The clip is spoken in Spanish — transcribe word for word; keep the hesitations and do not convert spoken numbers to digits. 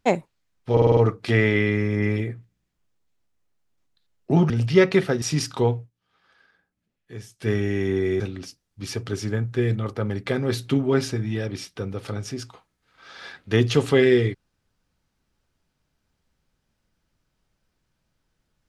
qué? porque uh, el día que falleció, este, el vicepresidente norteamericano estuvo ese día visitando a Francisco. De hecho, fue